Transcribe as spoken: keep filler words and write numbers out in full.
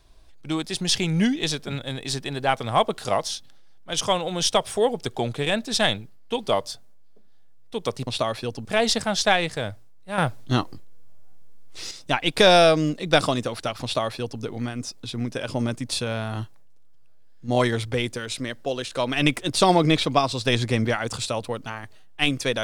Ik bedoel, het is misschien nu is het, een, een, is het inderdaad een habbekrats. Maar het is gewoon om een stap voor op de concurrent te zijn. Totdat, totdat die Starfield op prijzen gaan stijgen. Ja. Ja. Ja, ik, uh, ik ben gewoon niet overtuigd van Starfield op dit moment. Ze moeten echt wel met iets uh, mooiers, beters, meer polished komen. En ik, het zal me ook niks verbazen als deze game weer uitgesteld wordt naar eind tweeduizend